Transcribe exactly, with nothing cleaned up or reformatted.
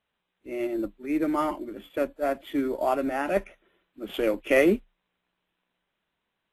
And the bleed amount, I'm going to set that to automatic. I'm going to say OK.